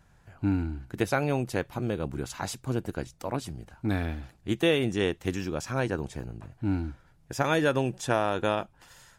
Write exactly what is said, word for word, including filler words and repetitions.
음. 그때 쌍용차 판매가 무려 사십 퍼센트까지 떨어집니다. 네. 이때 이제 대주주가 상하이 자동차였는데 음. 상하이 자동차가